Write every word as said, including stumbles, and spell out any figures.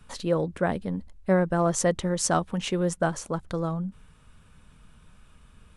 "The old dragon," Arabella said to herself when she was thus left alone.